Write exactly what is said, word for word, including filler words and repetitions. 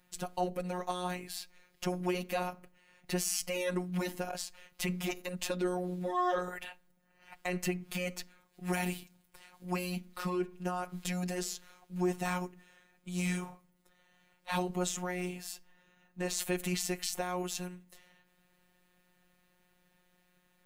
to open their eyes, to wake up, to stand with us, to get into their word, and to get ready. We could not do this without you. Help us raise this fifty-six thousand